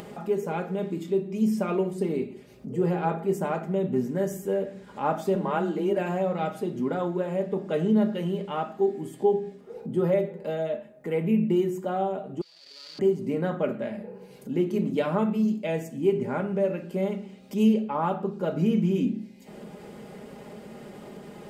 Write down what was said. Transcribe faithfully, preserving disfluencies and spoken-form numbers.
आपके साथ में पिछले तीस सालों से जो है आपके साथ में बिजनेस आपसे माल ले रहा है और आपसे जुड़ा हुआ है, तो कहीं ना कहीं आपको उसको जो है क्रेडिट डेज का जो एडवांटेज देना पड़ता है। लेकिन यहाँ भी ऐसे ये ध्यान में रखें कि आप कभी भी